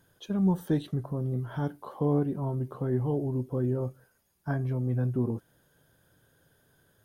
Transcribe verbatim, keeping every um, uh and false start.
چرا ما فکر میکنیم هر کاری آمریکایی‌ها و اروپایی‌ها انجام میدن درسته؟